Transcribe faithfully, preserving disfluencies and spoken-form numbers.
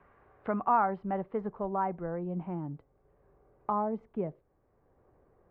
from R's metaphysical library in hand. R's gift.